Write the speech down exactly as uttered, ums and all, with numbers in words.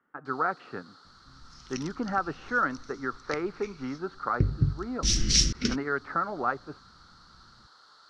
that direction, then you can have assurance that your faith in Jesus Christ is real and that your eternal life is